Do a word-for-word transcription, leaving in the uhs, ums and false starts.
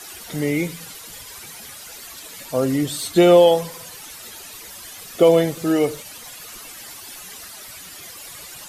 me? Are you still going through a